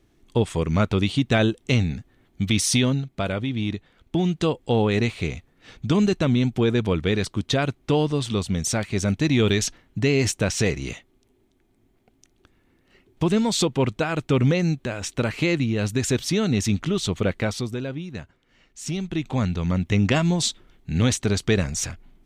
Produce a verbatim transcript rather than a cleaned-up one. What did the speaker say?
o formato digital en visión para vivir punto org, donde también puede volver a escuchar todos los mensajes anteriores de esta serie. Podemos soportar tormentas, tragedias, decepciones, incluso fracasos de la vida, siempre y cuando mantengamos nuestra esperanza.